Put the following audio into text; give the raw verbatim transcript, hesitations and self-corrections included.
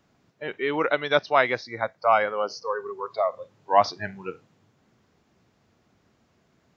It, it would. I mean, that's why I guess he had to die. Otherwise, the story would have worked out. Like Ross and him would have